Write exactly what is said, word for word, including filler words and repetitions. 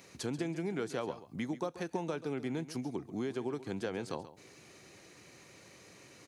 전쟁 중인 러시아와 미국과 패권 갈등을 빚는 중국을 우회적으로 견제하면서